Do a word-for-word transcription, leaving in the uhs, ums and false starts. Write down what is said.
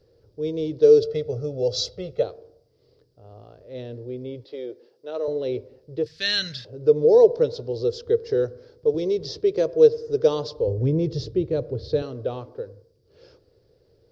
We need those people who will speak up. Uh, and we need to not only defend the moral principles of Scripture, but we need to speak up with the gospel. We need to speak up with sound doctrine.